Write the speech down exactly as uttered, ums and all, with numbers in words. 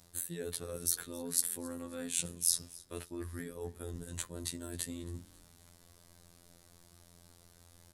The theater is closed for renovations, but will reopen in twenty nineteen.